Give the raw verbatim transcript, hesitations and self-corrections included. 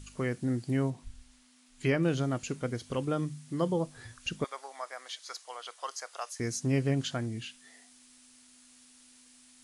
po jednym dniu wiemy, że na przykład jest problem, no bo przykładowo umawiamy się w zespole, że porcja pracy jest nie większa niż